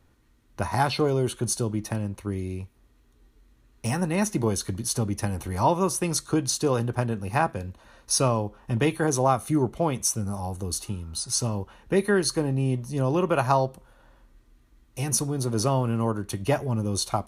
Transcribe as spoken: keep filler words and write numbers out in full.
The Hash Oilers could still be ten and three. And the Nasty Boys could be, still be ten and three. All of those things could still independently happen. So, and Baker has a lot fewer points than all of those teams. So Baker is going to need, you know, a little bit of help and some wins of his own in order to get one of those top